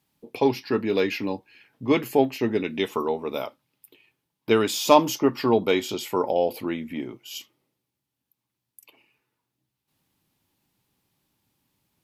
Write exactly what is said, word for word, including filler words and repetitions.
post-tribulational. Good folks are going to differ over that. There is some scriptural basis for all three views.